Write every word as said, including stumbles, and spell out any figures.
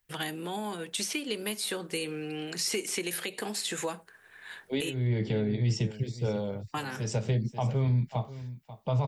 Vraiment, euh, tu sais, ils les mettent sur des... hum, C'est c'est les fréquences, tu vois. Oui, Et oui, oui, ok, oui, oui, c'est plus, euh, c'est, voilà. ça fait un peu, enfin, pas